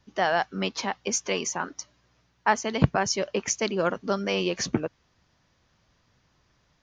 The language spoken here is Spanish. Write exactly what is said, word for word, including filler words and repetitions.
Invitada Mecha Streisand hacia el espacio exterior donde ella explota.